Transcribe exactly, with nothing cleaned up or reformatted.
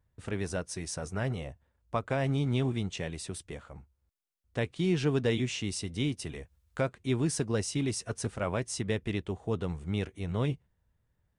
цифровизации сознания, пока они не увенчались успехом. Такие же выдающиеся деятели, как и вы, согласились оцифровать себя перед уходом в мир иной,